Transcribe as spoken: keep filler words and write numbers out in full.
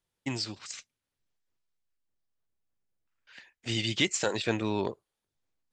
ihn sucht. Wie, wie geht's dir eigentlich, wenn du